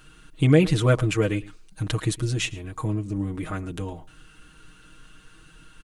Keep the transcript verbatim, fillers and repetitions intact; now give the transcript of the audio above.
He made his weapons ready and took his position in a corner of the room behind the door.